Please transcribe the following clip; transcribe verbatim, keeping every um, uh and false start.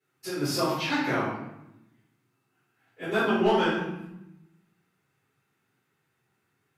It's in the self-checkout. And then the woman